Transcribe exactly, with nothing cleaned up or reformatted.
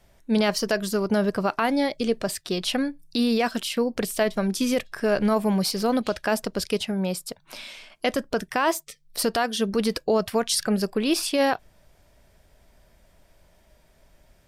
Меня все так же зовут Новикова Аня, или по скетчам, и я хочу представить вам тизер к новому сезону подкаста «По скетчам вместе». Этот подкаст все так же будет о творческом закулисье,